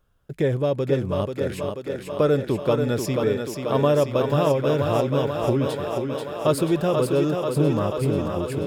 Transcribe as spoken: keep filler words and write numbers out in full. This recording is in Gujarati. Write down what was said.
કહેવા બદલ માફ કરશો, પરંતુ કમનસીબે અમારા બધા ઓર્ડર હાલમાં ફૂલ છે. અસુવિધા બદલ હું માફી માંગુ છું.